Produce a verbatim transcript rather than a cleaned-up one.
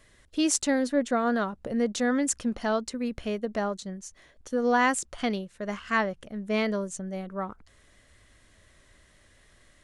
Peace terms were drawn up, and the Germans compelled to repay the Belgians to the last penny for the havoc and vandalism they had wrought.